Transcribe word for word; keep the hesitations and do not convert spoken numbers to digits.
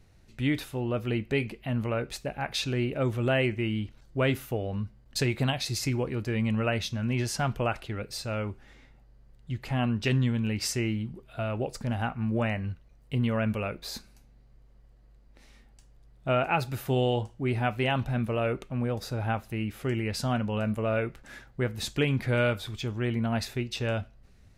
beautiful, lovely big envelopes that actually overlay the waveform so you can actually see what you're doing in relation. And these are sample accurate, so you can genuinely see uh, what's going to happen when in your envelopes. Uh, as before, we have the A M P envelope, and we also have the freely assignable envelope. We have the spleen curves, which are a really nice feature.